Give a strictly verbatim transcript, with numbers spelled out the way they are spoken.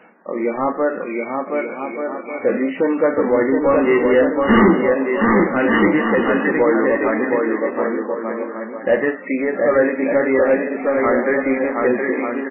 और यहाँ पर यहाँ पर यहाँ पर सोल्यूशन का तो बॉइलिंग पॉइंट दे दिया दैट इज पीएच का वैल्यू कितना दिया है हंड्रेड डिग्री सेल्सियस